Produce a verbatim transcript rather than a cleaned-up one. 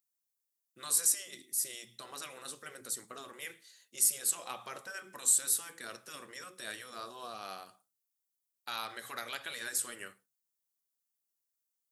No sé si, si tomas alguna suplementación para dormir y si eso, aparte del proceso de quedarte dormido, te ha ayudado a, a mejorar la calidad de sueño.